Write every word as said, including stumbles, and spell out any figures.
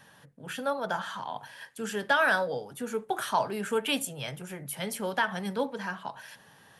不是那么的好。就是当然我就是不考虑说这几年就是全球大环境都不太好，